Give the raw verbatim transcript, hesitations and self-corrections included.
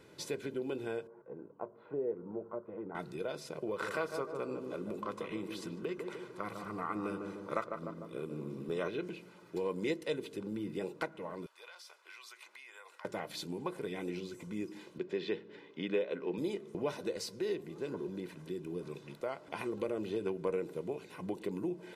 يستفيدوا منها الأطفال المنقطعين عن الدراسة وخاصة المنقطعين في سلبيك. تعرف احنا عندنا رقم ما يعجبش، ومئة ألف تلميذ ينقطعوا عن الدراسة، جزء كبير ينقطع في سن مبكرة، يعني جزء كبير باتجاه إلى الأمية. واحدة أسباب إذن الأمية في البلاد وهذا الانقطاع. احنا البرنامج هذا هو برنامج تبعه نحبوا نكملوه.